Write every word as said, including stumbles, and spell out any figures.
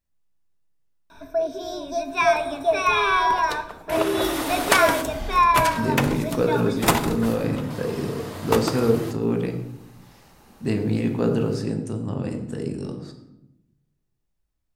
De mil cuatrocientos noventa y dos, doce de octubre de mil cuatrocientos noventa y dos.